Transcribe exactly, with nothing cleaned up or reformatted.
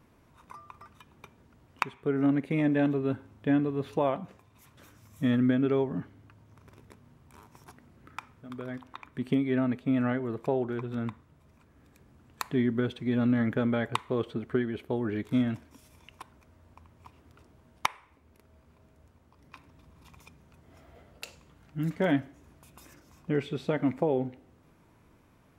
Just put it on the can down to the down to the slot and bend it over. Come back. If you can't get on the can right where the fold is, then do your best to get on there and come back as close to the previous fold as you can. Okay, there's the second fold.